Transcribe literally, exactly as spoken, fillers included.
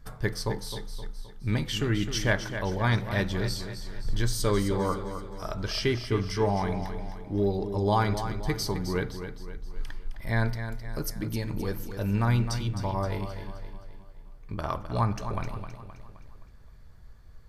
pixels. Make sure you check align edges, just so your uh, the shape you're drawing will align to the pixel grid. And let's begin with a ninety by about one twenty.